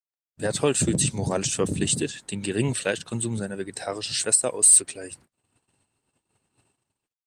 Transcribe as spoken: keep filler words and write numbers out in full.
Berthold fühlt sich moralisch verpflichtet, den geringen Fleischkonsum seiner vegetarischen Schwester auszugleichen.